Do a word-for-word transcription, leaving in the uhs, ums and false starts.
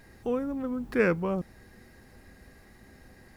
โอ๊ยทำไมมันเจ็บอ่ะ